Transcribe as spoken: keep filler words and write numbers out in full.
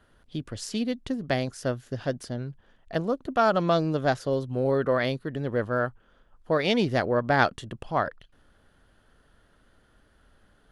He proceeded to the banks of the Hudson, and looked about among the vessels moored or anchored in the river, for any that were about to depart.